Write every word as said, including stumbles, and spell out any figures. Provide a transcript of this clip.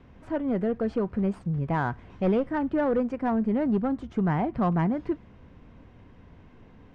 서른여덟 곳이 오픈했습니다. 엘에이 카운티와 오렌지 카운티는 이번 주 주말 더 많은 투표